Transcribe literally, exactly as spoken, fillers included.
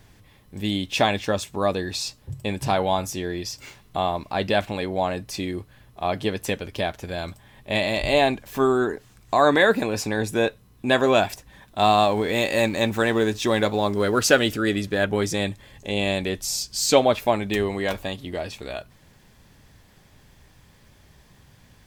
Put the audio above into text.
the China Trust brothers in the Taiwan series, um, I definitely wanted to uh, give a tip of the cap to them. And, and for our American listeners that never left, uh, and, and for anybody that's joined up along the way, we're seventy-three of these bad boys in, and it's so much fun to do, and we got to thank you guys for that.